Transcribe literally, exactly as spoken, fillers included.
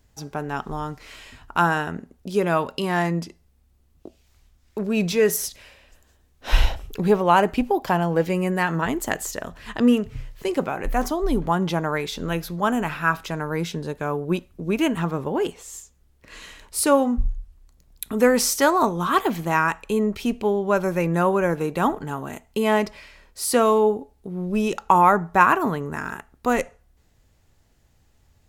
hasn't been that long. Um, you know, and we just, we have a lot of people kind of living in that mindset still. I mean, think about it. That's only one generation, like one and a half generations ago, we, we didn't have a voice. So there's still a lot of that in people, whether they know it or they don't know it. And so we are battling that. But